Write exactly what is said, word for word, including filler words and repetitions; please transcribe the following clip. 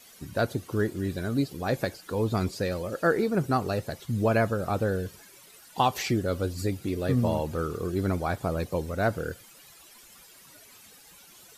That's a great reason. At least LifeX goes on sale, or, or even if not LifeX, whatever other offshoot of a Zigbee light bulb, mm. or, or even a Wi-Fi light bulb, whatever.